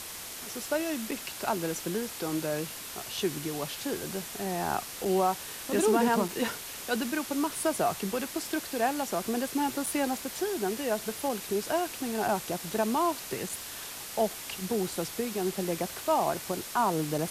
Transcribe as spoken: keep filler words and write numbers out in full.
Så Sverige har ju byggt alldeles för lite under ja, tjugo års tid. Eh, och det, det som har hänt, ja, ja, det beror på en massa saker, både på strukturella saker, men det som har hänt den senaste tiden det är att befolkningsökningen har ökat dramatiskt och bostadsbyggandet har legat kvar på en alldeles